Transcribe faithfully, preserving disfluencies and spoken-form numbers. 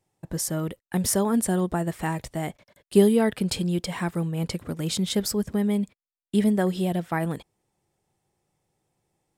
episode, I'm so unsettled by the fact that Gilliard continued to have romantic relationships with women, even though he had a violent